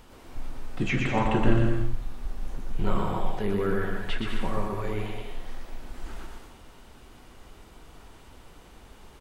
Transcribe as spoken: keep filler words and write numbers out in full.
Did you talk to them? No, they were too far away.